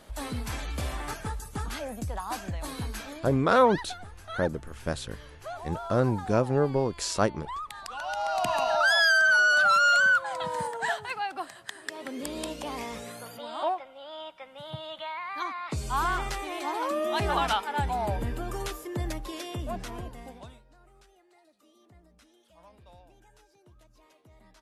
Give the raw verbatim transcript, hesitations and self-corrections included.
I mount! cried the professor in ungovernable excitement.